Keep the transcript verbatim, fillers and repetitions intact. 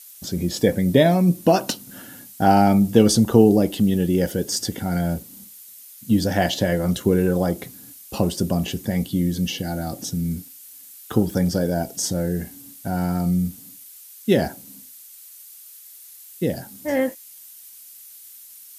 So he's stepping down, but um, there were some cool like community efforts to kind of use a hashtag on Twitter to like post a bunch of thank yous and shout outs and cool things like that. So um, yeah. Yeah. yeah.